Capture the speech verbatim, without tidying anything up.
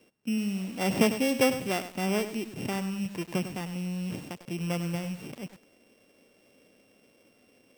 Hmm, especially those that never eat some glucosamine supplements.